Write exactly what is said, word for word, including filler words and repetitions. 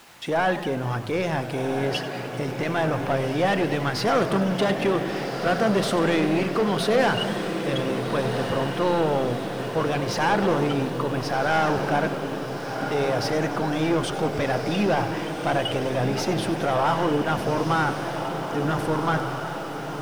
que nos aqueja, que es el tema de los pagadiarios, demasiado. Estos muchachos tratan de sobrevivir como sea, eh, pues de pronto organizarlos y comenzar a buscar de hacer con ellos cooperativas para que legalicen su trabajo de una forma, de una forma